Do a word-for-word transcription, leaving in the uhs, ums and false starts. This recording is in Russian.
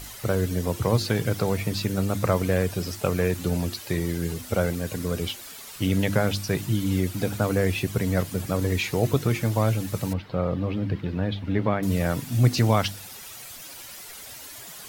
Правильные вопросы. Это очень сильно направляет и заставляет думать. Ты правильно это говоришь. И мне кажется, и вдохновляющий пример, вдохновляющий опыт очень важен, потому что нужны такие, знаешь, вливания мотивашки.